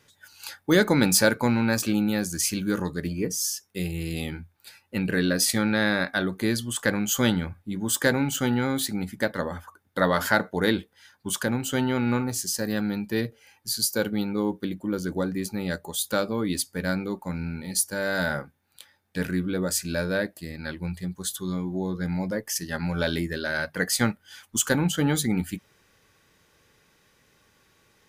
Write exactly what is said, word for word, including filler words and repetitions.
Voy a comenzar con unas líneas de Silvio Rodríguez, eh, en relación a a lo que es buscar un sueño, y buscar un sueño significa trabaj trabajar por él. Buscar un sueño no necesariamente es estar viendo películas de Walt Disney acostado y esperando con esta terrible vacilada que en algún tiempo estuvo de moda, que se llamó la ley de la atracción. Buscar un sueño significa